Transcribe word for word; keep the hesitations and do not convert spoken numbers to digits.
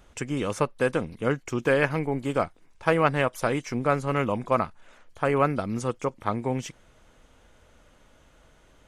측이 여섯 대 등 열두 대의 항공기가 타이완 해협 사이 중간선을 넘거나 타이완 남서쪽 방공식